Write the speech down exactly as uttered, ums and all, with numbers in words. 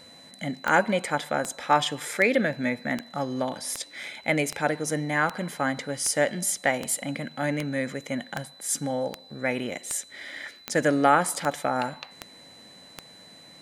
and Agni Tattva's partial freedom of movement are lost, and these particles are now confined to a certain space and can only move within a small radius. So the last Tattva